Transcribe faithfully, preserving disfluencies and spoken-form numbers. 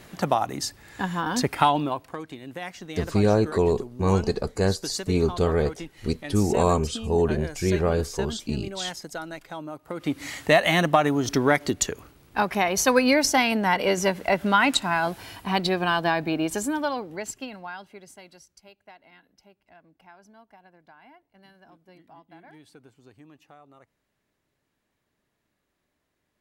The vehicle mounted a cast steel turret with two arms holding three rifles each. That antibody was directed to. Okay, so what you're saying that is if, if my child had juvenile diabetes, isn't it a little risky and wild for you to say just take that take um, cow's milk out of their diet and then they'll be all better? You said this was a human child, not a